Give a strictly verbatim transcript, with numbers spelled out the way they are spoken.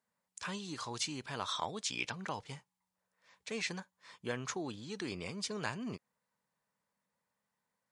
他一口气拍了好几张照片。这时呢，远处一对年轻男女